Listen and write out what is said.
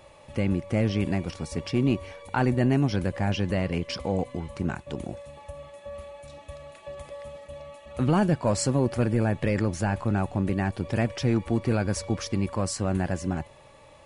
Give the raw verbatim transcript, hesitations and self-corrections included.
temi teži nego što se čini, ali da ne može da kaže da je reč o ultimatumu. Vlada Kosova utvrdila je predlog zakona o kombinatu Trepča i uputila ga Skupštini Kosova na razmatranje.